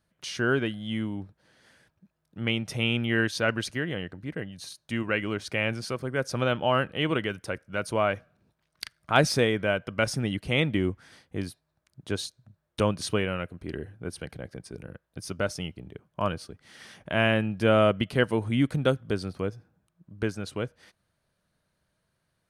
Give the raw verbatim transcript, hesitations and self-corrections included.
sure that you maintain your cybersecurity on your computer. You just do regular scans and stuff like that. Some of them aren't able to get detected. That's why I say that the best thing that you can do is just don't display it on a computer that's been connected to the internet. It's the best thing you can do, honestly. And uh, be careful who you conduct business with. Business with.